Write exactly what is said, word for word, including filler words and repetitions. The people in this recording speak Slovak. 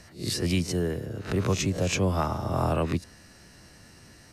sedíte pri počítačoch a, a robiť